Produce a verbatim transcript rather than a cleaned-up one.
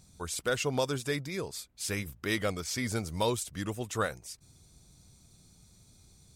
or special Mother's Day deals. Save big on the season's most beautiful trends.